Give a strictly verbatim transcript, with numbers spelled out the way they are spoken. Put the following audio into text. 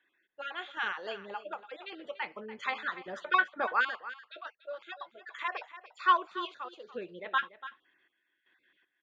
ร้านอาหารอะไรอย่างเงี้ยแล้วก็แบบยังไงมึงจะแต่งบนชายหาดอยู่แล้วใช่ป่ะแบบว่าก็แบบเออแค่แบบแค่แบบเช่าที่เขาเฉยๆอย่างนี้ได้ป่ะ